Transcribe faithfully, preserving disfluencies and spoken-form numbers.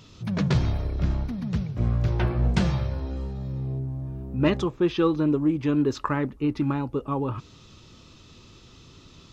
Met officials in the region described eighty mile per hour